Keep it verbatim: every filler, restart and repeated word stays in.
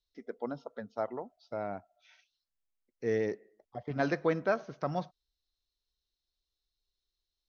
si te pones a pensarlo. O sea, eh, a final de cuentas, estamos